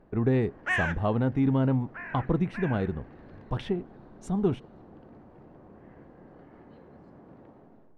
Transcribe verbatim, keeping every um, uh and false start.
അവരുടെ സംഭാവന തീരുമാനം അപ്രതീക്ഷിതമായിരുന്നു. പക്ഷേ സന്തോഷം.